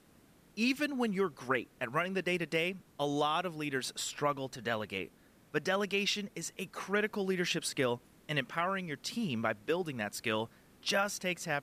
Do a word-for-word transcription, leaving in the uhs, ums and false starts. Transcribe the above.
Even when you're great at running the day-to-day, a lot of leaders struggle to delegate. But delegation is a critical leadership skill, and empowering your team by building that skill just takes having